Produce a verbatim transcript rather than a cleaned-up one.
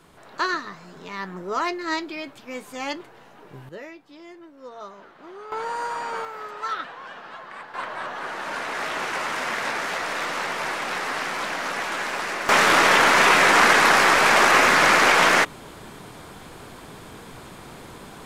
I am one hundred percent virgin love.